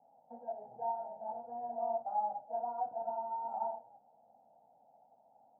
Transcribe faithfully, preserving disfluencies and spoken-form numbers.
विद्यानि सर्वे लोकाः चराचराः